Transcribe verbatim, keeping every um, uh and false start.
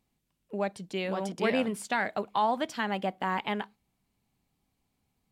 what to do, what to do, where to even start. Oh, all the time I get that. And